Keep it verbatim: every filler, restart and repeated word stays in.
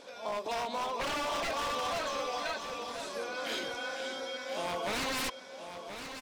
آقام آقام آقام